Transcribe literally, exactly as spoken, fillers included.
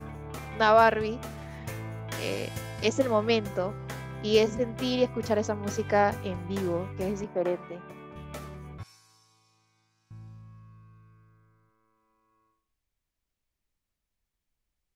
una Barbie, eh, es el momento y es sentir y escuchar esa música en vivo, que es diferente.